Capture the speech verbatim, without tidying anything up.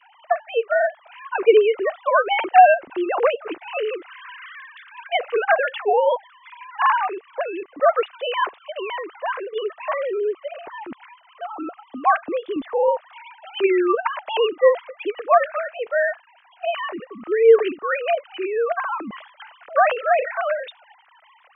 A fever? I'm gonna use an assortment of, you know, wait and see. And some other tools. Um, some rubber stamps and some ink pens and some mark-making tools to uh, paint this piece of watercolor paper and really bring it to um, bright, bright colors.